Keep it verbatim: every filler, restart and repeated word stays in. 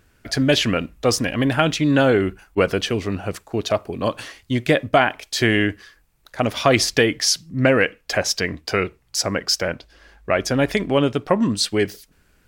to measurement, doesn't it? I mean, how do you know whether children have caught up or not? You get back to kind of high stakes merit testing to some extent, right? And I think one of the problems with